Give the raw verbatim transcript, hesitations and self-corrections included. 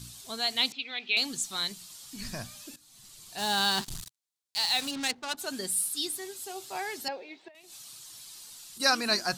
Well, that nineteen-run game was fun. uh, I mean, my thoughts on the season so far, is that what you're saying? Yeah, I mean, I, I